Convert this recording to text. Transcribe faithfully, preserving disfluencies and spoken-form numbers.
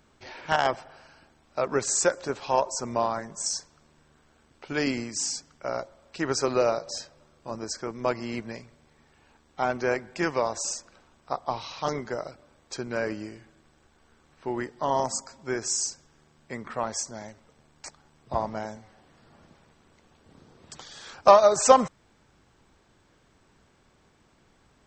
have uh, receptive hearts and minds, please uh, keep us alert on this kind of muggy evening, and uh, give us a, a hunger to know you. For we ask this in Christ's name. Amen. Uh, some